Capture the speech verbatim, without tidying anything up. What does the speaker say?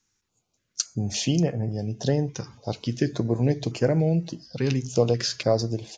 Infine, negli anni trenta, l'architetto Brunetto Chiaramonti realizzò l'ex Casa del Fabbro.